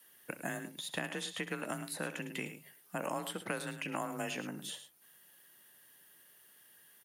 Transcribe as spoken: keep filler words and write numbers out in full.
and statistical uncertainty are also present in all measurements.